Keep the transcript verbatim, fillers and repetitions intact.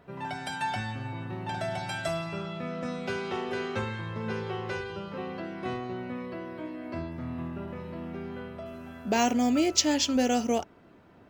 برنامه چشم به راه رو